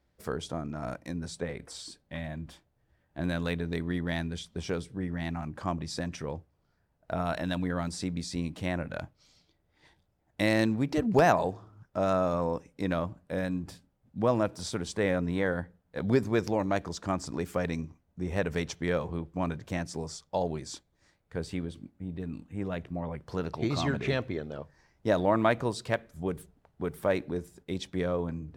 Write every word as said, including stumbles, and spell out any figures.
first on uh, in the States, and and then later they reran the, sh the shows reran on Comedy Central, uh, and then we were on C B C in Canada, and we did well, uh, you know, and well enough to sort of stay on the air with with Lorne Michaels constantly fighting the head of H B O, who wanted to cancel us always, because he was he didn't he liked more like political. He's comedy. Your champion, though. Yeah, Lorne Michaels kept would would fight with H B O and